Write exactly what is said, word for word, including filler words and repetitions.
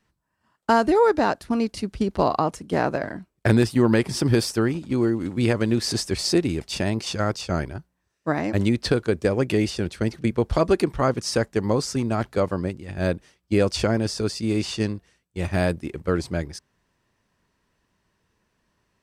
Uh, there were about twenty-two people altogether. And this, you were making some history. You were. We have a new sister city of Changsha, China. Right. And you took a delegation of twenty-two people, public and private sector, mostly not government. You had Yale China Association. You had the Bertus Magnus